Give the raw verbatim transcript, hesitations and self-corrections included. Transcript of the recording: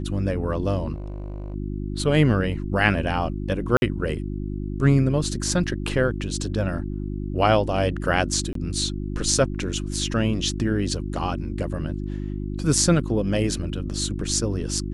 when they were alone. So Amory ran it out at a great rate, bringing the most eccentric characters to dinner, wild-eyed grad students, preceptors with strange theories of God and government, to the cynical amazement of the supercilious